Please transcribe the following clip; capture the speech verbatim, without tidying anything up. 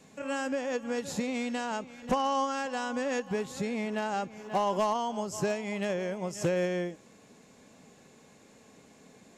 رمت بشینم پا علمت بشینم آقا حسین حسین